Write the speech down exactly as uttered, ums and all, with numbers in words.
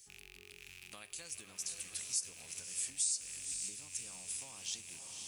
Dans la classe de l'institutrice Laurence Dreyfus, les vingt et un enfants âgés de